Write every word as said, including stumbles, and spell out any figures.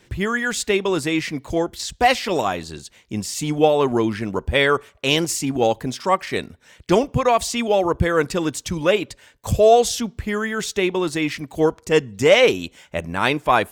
Superior Stabilization Corp specializes in seawall erosion repair and seawall construction. Don't put off seawall repair until it's too late. Call Superior Stabilization Corp today at nine five